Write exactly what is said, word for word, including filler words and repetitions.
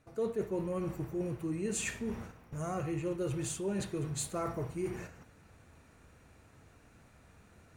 tanto econômico como turístico, na região das Missões, que eu destaco aqui.